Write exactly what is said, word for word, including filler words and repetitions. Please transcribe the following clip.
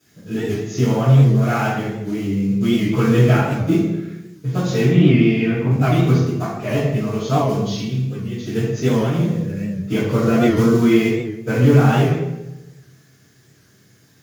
le lezioni, un orario in cui, in cui collegarti e facevi, compravi questi pacchetti, non lo so, con cinque dieci lezioni, eh, ti accordavi con lui per gli orari